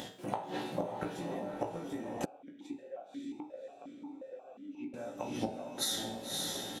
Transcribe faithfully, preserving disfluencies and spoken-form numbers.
President, president,